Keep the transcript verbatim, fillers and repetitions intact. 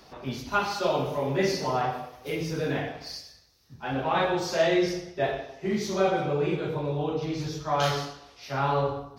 He's passed on from this life into the next. And the Bible says that whosoever believeth on the Lord Jesus Christ shall